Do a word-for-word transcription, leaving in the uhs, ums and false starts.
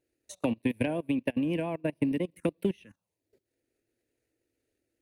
Komt uw vrouw, vindt dat niet raar dat je direct gaat douchen?